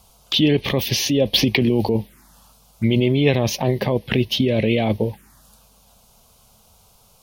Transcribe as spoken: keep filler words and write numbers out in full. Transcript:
Kiel profesia psikologo, mi ne miras ankaŭ pri tia reago.